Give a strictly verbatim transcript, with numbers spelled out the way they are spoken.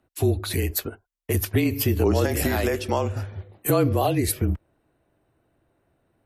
vorgesetzt. Jetzt B C, da Wo sind Sie das letzte Mal? Ja, im Wallis.